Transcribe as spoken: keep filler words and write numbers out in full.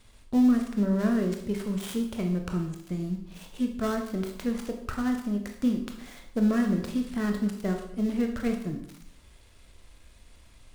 Almost morose before she came upon the scene, he brightened to a surprising extent the moment he found himself in her presence.